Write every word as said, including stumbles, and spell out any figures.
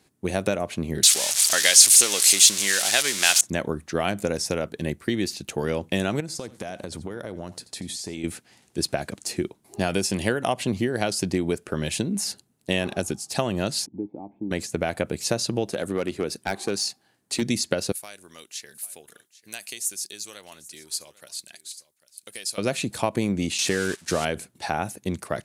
we have that option here as well. All right, guys, so for the location here, I have a mapped network drive that I set up in a previous tutorial, and I'm going to select that as where I want to save this backup to. Now, this inherit option here has to do with permissions, and as it's telling us, this option makes the backup accessible to everybody who has access to the specified remote shared folder. In that case, this is what I want to do, so I'll press next. Okay, so I was actually copying the share drive path incorrectly.